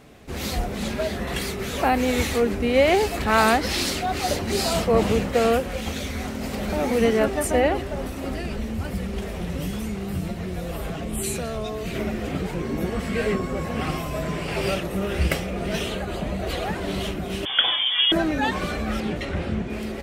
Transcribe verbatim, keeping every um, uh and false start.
পানির উপর দিয়ে হাঁস কবুতর উড়ে যাচ্ছে।